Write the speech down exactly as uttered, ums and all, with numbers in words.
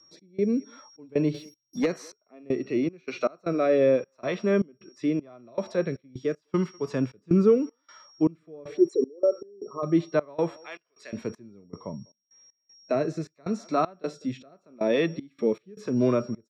ausgegeben. Und wenn ich jetzt eine italienische Staatsanleihe zeichne mit zehn Jahren Laufzeit, dann kriege ich jetzt fünf Prozent Verzinsung. Und vor vierzehn Monaten habe ich darauf ein Prozent Verzinsung bekommen. Da ist es ganz klar, dass die Staatsanleihe, die ich vor vierzehn Monaten